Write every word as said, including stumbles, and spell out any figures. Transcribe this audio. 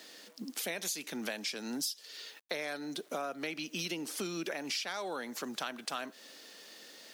fantasy conventions and uh, maybe eating food and showering from time to time.